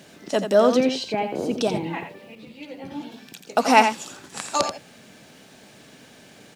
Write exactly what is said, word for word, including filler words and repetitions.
The builder strikes again. Okay. Oh.